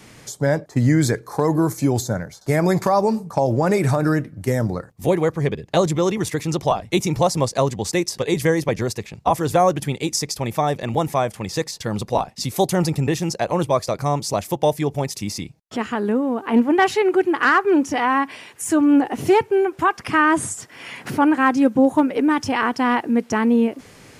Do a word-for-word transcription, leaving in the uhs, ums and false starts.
Spent to use at Kroger Fuel Centers. Gambling problem? Call one eight hundred gambler. Void where prohibited. Eligibility restrictions apply. eighteen plus in most eligible states, but age varies by jurisdiction. Offer is valid between eight six twenty-five and one five twenty-six. Terms apply. See full terms and conditions at ownersbox.com slash football fuel points TC. Ja, hallo. Einen wunderschönen guten Abend äh, zum vierten Podcast von Radio Bochum, Immer Theater mit Dani.